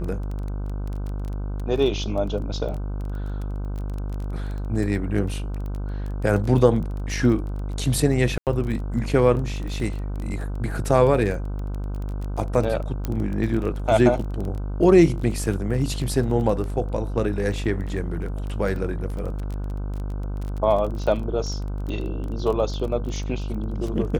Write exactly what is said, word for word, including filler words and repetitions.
Nereye ışınlanacağım mesela? Nereye biliyor musun? Yani buradan şu kimsenin yaşamadığı bir ülke varmış, şey bir kıta var ya. Atlantik ya. Kutbu muydu? Ne diyorlardı? Kuzey Kutbu mu? Oraya gitmek isterdim ya. Hiç kimsenin olmadığı, fok balıklarıyla yaşayabileceğim böyle kutup ayılarıyla falan. Abi sen biraz e, izolasyona düşkünsün gibi durdu.